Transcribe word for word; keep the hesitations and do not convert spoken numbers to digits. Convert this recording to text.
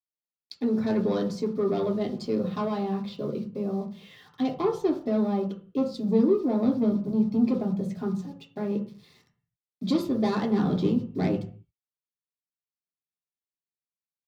incredible and super relevant to how I actually feel. I also feel like it's really relevant when you think about this concept, right? Just that analogy, right?